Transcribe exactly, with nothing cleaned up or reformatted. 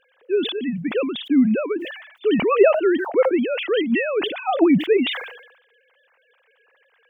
You said he's become a student of it, so he's really out there equipping us right now as a Halloween feast.